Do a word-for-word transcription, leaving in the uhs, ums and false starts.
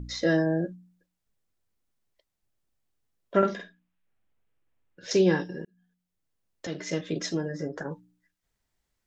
Se- Pronto, sim, ah, tem que ser fim de semana então.